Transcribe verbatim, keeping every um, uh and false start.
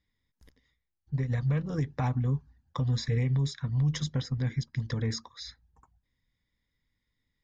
De la mano de Pablo conoceremos a muchos personajes pintorescos.